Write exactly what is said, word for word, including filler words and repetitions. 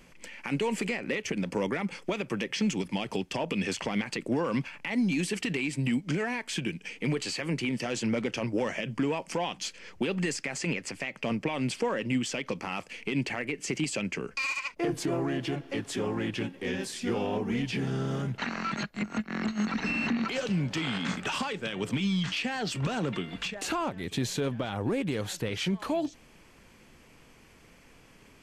And don't forget, later in the programme, weather predictions with Michael Tobb and his climatic worm, and news of today's nuclear accident, in which a seventeen thousand megaton warhead blew up France. We'll be discussing its effect on plans for a new cycle path in Target City Centre. It's your region, it's your region, it's your region. Indeed. Hi there with me, Chaz Malibu. Chaz Target is served by a radio station called